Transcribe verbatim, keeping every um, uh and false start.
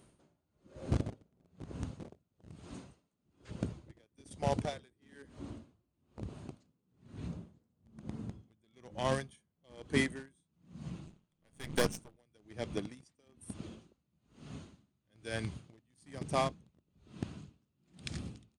We got this small palette here with the little orange uh, pavers. I think that's the one that we have the least of. And then what you see on top